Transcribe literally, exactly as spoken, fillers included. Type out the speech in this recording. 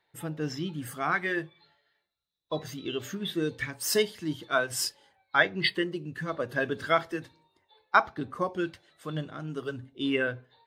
Fantasie die Frage, ob sie ihre Füße tatsächlich als eigenständigen Körperteil betrachtet, abgekoppelt von den anderen, eher